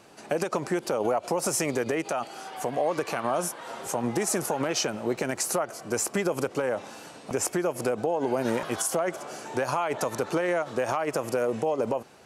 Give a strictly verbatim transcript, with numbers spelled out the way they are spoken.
At the computer, we are processing the data from all the cameras. From this information, we can extract the speed of the player, the speed of the ball when it strikes, the height of the player, the height of the ball above.